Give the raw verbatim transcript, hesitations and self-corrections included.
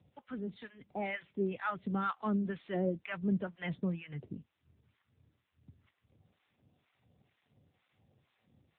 opposition as the Al-Jamaah on this uh, government of national unity?